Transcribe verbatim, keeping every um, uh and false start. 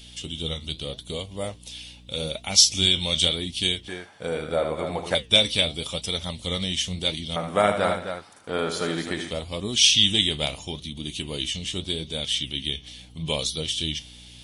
شدی دارن به دادگاه و اصل ماجرایی که در واقع مکدر کرده خاطر همکاران ایشون در ایران و در سایر کشورها رو شیوه برخوردی بوده که با ایشون شده در شیوه بازداشت ایشون.